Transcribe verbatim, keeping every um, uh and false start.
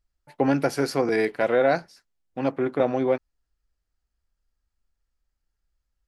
Comentas eso de carreras, una película muy buena.